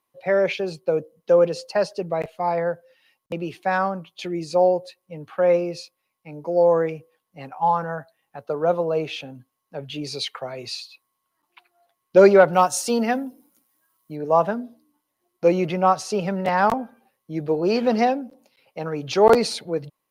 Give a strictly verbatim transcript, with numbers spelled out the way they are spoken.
perishes, though, though it is tested by fire, may be found to result in praise and glory and honor at the revelation of Jesus Christ. Though you have not seen him, you love him. Though you do not see him now, you believe in him and rejoice with